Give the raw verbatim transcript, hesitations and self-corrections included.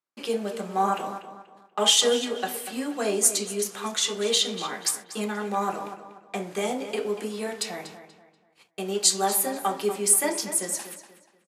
Begin with a model. I'll show you a few ways to use punctuation marks in our model, and then it will be your turn. In each lesson, I'll give you sentences